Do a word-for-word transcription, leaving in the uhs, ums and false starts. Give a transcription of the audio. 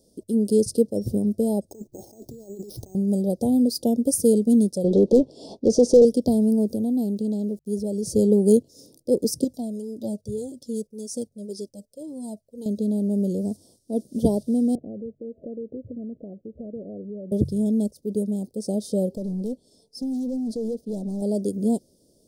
Engage के perfume पे आपको बहुत ही ज़्यादा डिस्काउंट मिल रहा था एंड उस टाइम पे सेल भी नहीं चल रही थी। जैसे सेल की टाइमिंग होती है ना, नाइन्टी नाइन रुपीज़ वाली सेल हो गई, तो उसकी टाइमिंग रहती है कि इतने से इतने बजे तक के वो आपको नाइन्टी नाइन में मिलेगा। बट रात में मैं ऑर्डर प्लेस कर रही थी तो मैंने काफ़ी सारे और भी ऑर्डर किए हैं, नेक्स्ट वीडियो में आपके साथ शेयर करूँगी। सो मुझे मुझे ये फियामा वाला दिख गया